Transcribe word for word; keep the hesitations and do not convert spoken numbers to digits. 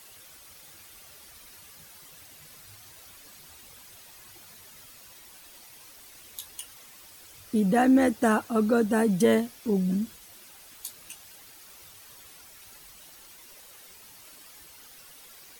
Ìdá mẹ́ta ọgọ́ta jẹ́ ogún.